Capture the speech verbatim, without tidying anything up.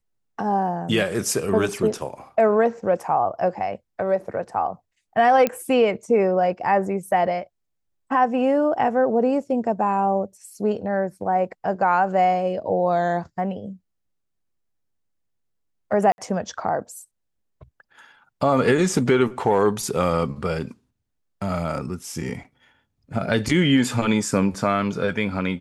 Um, Yeah, it's erythritol. Erythritol. Okay, erythritol. And I like see it too, like as you said it. Have you ever, what do you think about sweeteners like agave or honey? Or is that too much carbs? Um, it is a bit of carbs, uh, but uh, let's see. I do use honey sometimes. I think honey